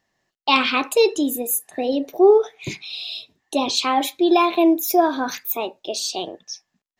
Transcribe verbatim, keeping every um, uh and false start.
Er hatte dieses Drehbuch der Schauspielerin zur Hochzeit geschenkt.